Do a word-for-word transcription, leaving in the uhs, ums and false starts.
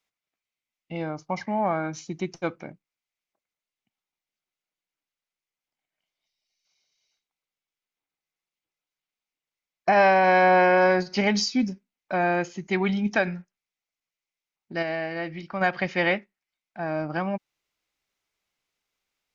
Et euh, franchement, euh, c'était top. Euh, je dirais le sud. Euh, c'était Wellington, la, la ville qu'on a préférée. Euh, vraiment.